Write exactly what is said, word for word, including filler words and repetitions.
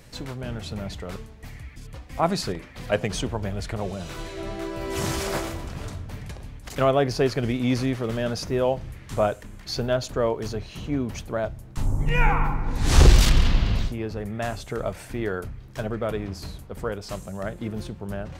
Superman or Sinestro? Obviously, I think Superman is going to win. You know, I'd like to say it's going to be easy for the Man of Steel, but Sinestro is a huge threat. Yeah! He is a master of fear, and everybody's afraid of something, right? Even Superman.